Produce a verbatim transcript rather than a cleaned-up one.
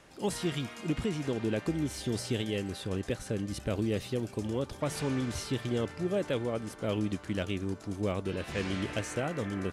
En Syrie, le président de la Commission syrienne sur les personnes disparues affirme qu'au moins trois cent mille Syriens pourraient avoir disparu depuis l'arrivée au pouvoir de la famille Assad en mille neuf cent